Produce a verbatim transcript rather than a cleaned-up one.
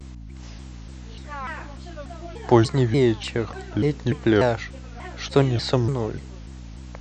Поздний вечер, летний пляж, что не со мной?